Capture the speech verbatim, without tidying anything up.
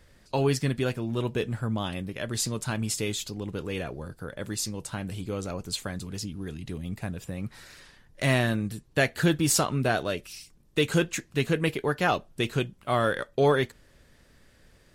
always going to be like a little bit in her mind. Like every single time he stays just a little bit late at work, or every single time that he goes out with his friends, what is he really doing, kind of thing. And that could be something that like they could they could make it work out. They could, or or it